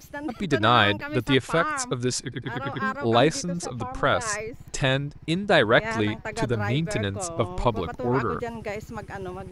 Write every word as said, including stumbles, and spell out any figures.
Not be denied that the effects of this license of the press tend indirectly to the maintenance of public order.